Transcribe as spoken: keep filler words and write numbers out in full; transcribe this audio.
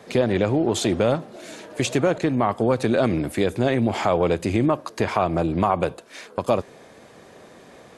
كان له أصيب في اشتباك مع قوات الأمن في أثناء محاولتهما اقتحام المعبد. وقالت